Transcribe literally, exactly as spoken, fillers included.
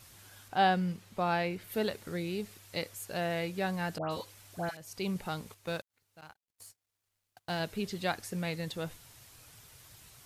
um, by Philip Reeve. It's a young adult uh, steampunk book that uh, Peter Jackson made into a